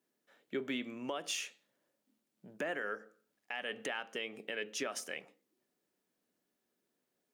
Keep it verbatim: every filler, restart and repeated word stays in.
You'll be much better at adapting and adjusting.